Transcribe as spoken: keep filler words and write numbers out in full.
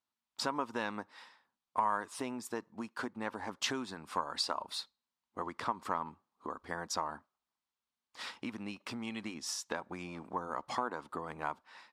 Some of them are things that we could never have chosen for ourselves, where we come from, who our parents are. Even the communities that we were a part of growing up